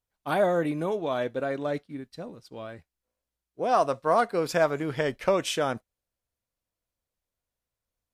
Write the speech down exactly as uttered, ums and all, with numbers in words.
I already know why, but I'd like you to tell us why. Well, the Broncos have a new head coach, Sean